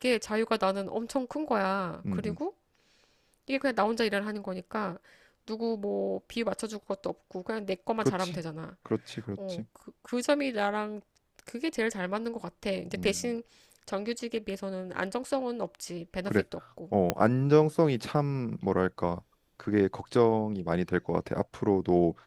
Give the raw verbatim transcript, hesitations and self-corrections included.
게 자유가 나는 엄청 큰 거야. 음, 음. 그리고 이게 그냥 나 혼자 일을 하는 거니까 누구 뭐 비유 맞춰줄 것도 없고 그냥 내 것만 잘하면 그렇지. 되잖아. 그렇지, 어, 그렇지. 그, 그 점이 나랑 그게 제일 잘 맞는 것 같아. 이제 음. 대신 정규직에 비해서는 안정성은 없지. 그래. 베너핏도 없고. 어, 안정성이 참 뭐랄까. 그게 걱정이 많이 될 것 같아. 앞으로도